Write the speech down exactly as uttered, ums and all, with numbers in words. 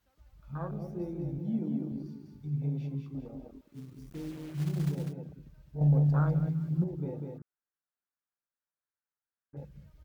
How to say use in Haitian Creole? You will say move it. One more time, move it.